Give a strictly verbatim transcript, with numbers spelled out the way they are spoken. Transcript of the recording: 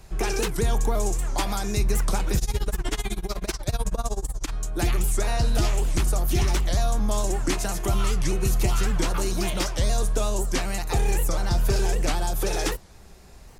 Got the Velcro, all my niggas clapping shit, the bitch we rub at elbows. Like I'm Frello, he's off you like Elmo. Bitch, I'm from the U, we catching W's, no L's though. Staring at the sun, I feel like God, I feel like